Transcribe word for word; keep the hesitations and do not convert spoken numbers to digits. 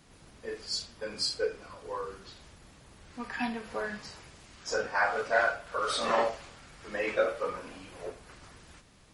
it's been spitting out words. What kind of words? It said habitat, personal, makeup of an evil.